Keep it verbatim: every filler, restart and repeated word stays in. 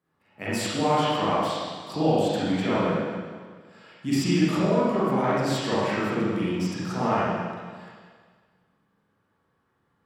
and squash crops close to each other. You see, the corn provides a structure for the beans to climb.